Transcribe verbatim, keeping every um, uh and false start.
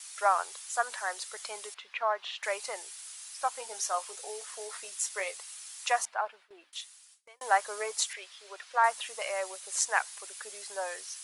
drowned, sometimes pretended to charge straight in, stopping himself with all four feet spread, just out of reach. Then, like a red streak, he would fly through the air with a snap for the kudu's nose.